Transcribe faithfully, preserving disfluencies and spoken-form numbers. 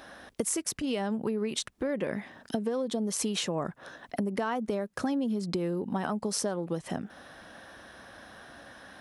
At six p.m., we reached Burdur, a village on the seashore, and the guide there claiming his due, my uncle settled with him.